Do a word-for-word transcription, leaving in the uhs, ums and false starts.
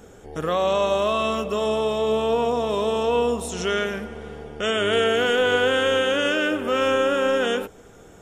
Радость же